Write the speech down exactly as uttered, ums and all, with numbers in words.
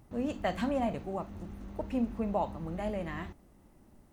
เฮ้ยแต่ถ้ามีอะไรเดี๋ยวกูแบบกูพิมพ์คุยบอกกับมึงได้เลยนะ